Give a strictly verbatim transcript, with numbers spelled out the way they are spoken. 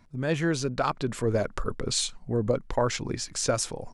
The measures adopted for that purpose were but partially successful.